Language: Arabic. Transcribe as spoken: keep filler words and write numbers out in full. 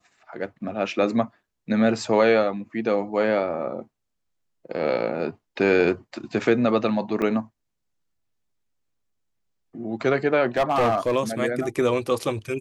في حاجات ملهاش لازمة. نمارس هواية مفيدة وهواية آه، ت- ت- تفيدنا بدل ما تضرنا. وكده كده طب الجامعة خلاص معاك كده مليانة. كده، وانت اصلا